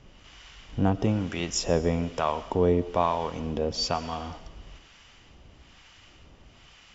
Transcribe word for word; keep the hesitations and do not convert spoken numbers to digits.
Nothing beats having Tau Kwa Pau in the summer.